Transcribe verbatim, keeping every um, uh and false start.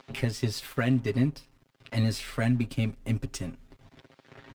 because his friend didn't, and his friend became impotent.